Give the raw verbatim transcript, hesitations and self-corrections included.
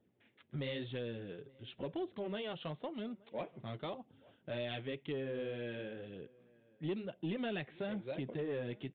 Mais je, je propose qu'on aille en chanson, man. Ouais. Encore. Euh, avec euh, l'hymne, l'hymne à l'accent qui était, euh, qui,